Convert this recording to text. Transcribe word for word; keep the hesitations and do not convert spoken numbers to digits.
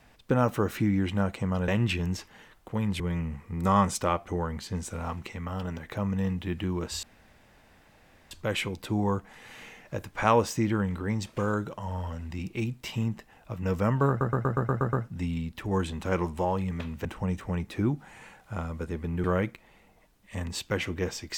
It's been out for a few years now. It came out at Engines. Queen's doing non-stop touring since that album came out, and they're coming in to do a special tour at the Palace Theater in Greensburg on the eighteenth of November. The tour is entitled Volume in twenty twenty-two, uh, but they've been doing strike, and special guests